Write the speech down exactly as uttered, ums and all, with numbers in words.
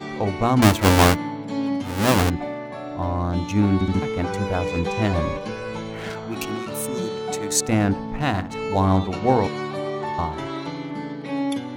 Obama's remark on June second, two thousand ten. We can eat food to stand pat while the world dies.